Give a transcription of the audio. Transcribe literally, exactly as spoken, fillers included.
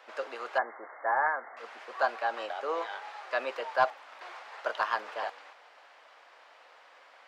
Untuk di hutan kita, di hutan kami itu, kami tetap pertahankan.